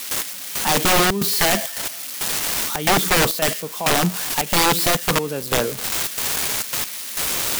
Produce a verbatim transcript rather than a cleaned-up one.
I can use set. I use for set for column. I can use set for rows as well.